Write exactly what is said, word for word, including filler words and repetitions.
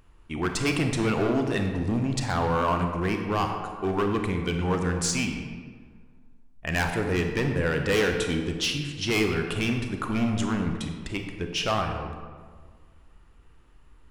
You were taken to an old and gloomy tower on a great rock overlooking the northern sea. And after they had been there a day or two, the chief jailer came to the queen's room to take the child.